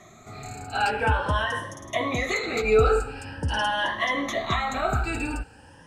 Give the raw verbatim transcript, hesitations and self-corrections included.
uh, dramas and music videos, uh, and I love to do